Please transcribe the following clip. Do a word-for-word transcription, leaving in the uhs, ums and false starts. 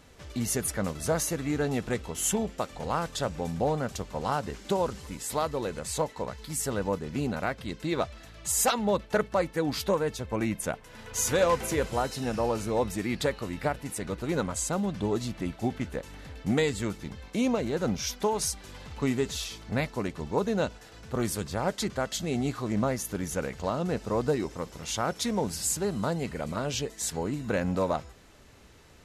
Iseckanog za serviranje preko supa, kolača, bombona, čokolade, torti, sladoleda, sokova, kisele vode, vina, rakije, piva. Samo trpajte u što veća kolica. Sve opcije plaćanja dolaze u obzir, i čekovi, kartice, gotovinama. Samo dođite i kupite. Međutim, ima jedan štos koji već nekoliko godina proizvođači, tačnije njihovi majstori za reklame, prodaju potrošačima uz sve manje gramaže svojih brendova.